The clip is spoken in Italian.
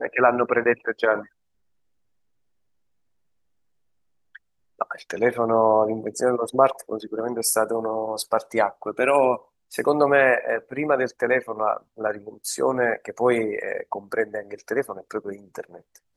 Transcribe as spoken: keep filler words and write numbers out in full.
Perché l'hanno predetto già. No, il telefono, l'invenzione dello smartphone sicuramente è stato uno spartiacque, però secondo me eh, prima del telefono la, la rivoluzione che poi eh, comprende anche il telefono è proprio internet.